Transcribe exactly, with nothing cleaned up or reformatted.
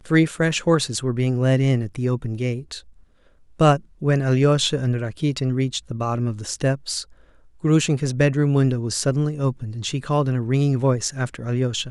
Three fresh horses were being led in at the open gate. But when Alyosha and Rakitin reached the bottom of the steps, Grushenka's bedroom window was suddenly opened, and she called in a ringing voice after Alyosha.